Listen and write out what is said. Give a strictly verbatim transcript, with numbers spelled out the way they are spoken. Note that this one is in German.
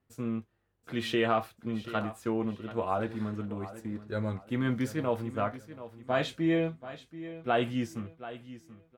klischeehaften Traditionen und Rituale, die man so durchzieht. Ja, Mann. Geh mir ein bisschen auf den Sack. Beispiel, Bleigießen.